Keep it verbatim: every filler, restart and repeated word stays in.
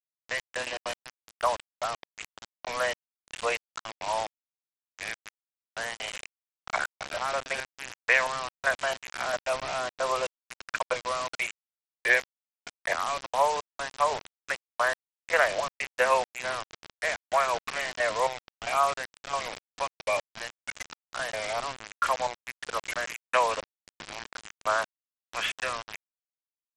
Don't stop. Don't let this way come home. I lot of niggas been around that man. I never, I never let you come back around me. Yeah. And all them hoes, man, hoes, man. It ain't one bitch that hold me down. Yeah, one hoe playing that role. Like, all that you don't fuck about, man. I ain't, I don't come on me to the man. You know it, man. I'm still